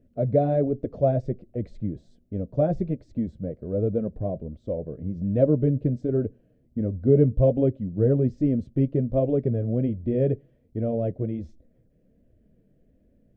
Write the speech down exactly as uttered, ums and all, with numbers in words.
a guy with the classic excuse, you know, classic excuse maker rather than a problem solver. He's never been considered, you know, good in public. You rarely see him speak in public. And then when he did, you know, like when he's